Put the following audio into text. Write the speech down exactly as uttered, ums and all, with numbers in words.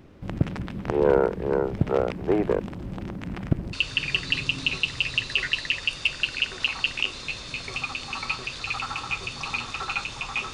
Here is uh, needed.